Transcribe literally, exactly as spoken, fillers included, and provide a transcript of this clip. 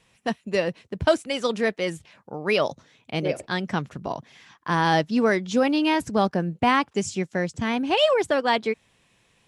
the the postnasal drip is real and real. It's uncomfortable. Uh, if you are joining us, welcome back. This is your first time. Hey, we're so glad you're